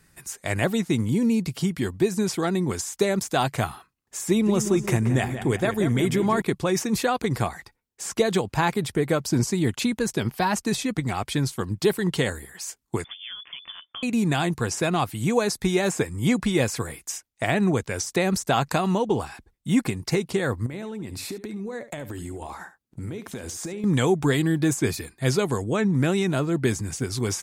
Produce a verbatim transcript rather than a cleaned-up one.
and everything you need to keep your business running with Stamps dot com. Seamlessly, Seamlessly connect, connect with every major, major marketplace and shopping cart. Schedule package pickups and see your cheapest and fastest shipping options from different carriers with eighty-nine percent off U S P S and U P S rates. And with the Stamps dot com mobile app, you can take care of mailing and shipping wherever you are. Make the same no-brainer decision as over one million other businesses with